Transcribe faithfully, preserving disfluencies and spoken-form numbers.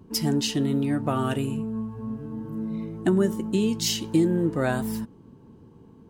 tension in your body. And with each in-breath,